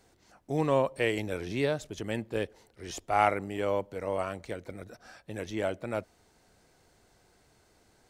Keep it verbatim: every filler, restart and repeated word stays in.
Uno è energia, specialmente risparmio, però anche alterna- energia alternativa.